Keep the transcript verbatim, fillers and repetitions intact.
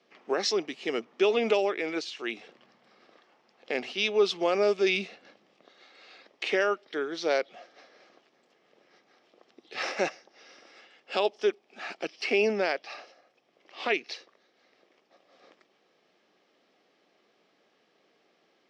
wrestling became a billion dollar industry. And he was one of the characters that helped it attain that height.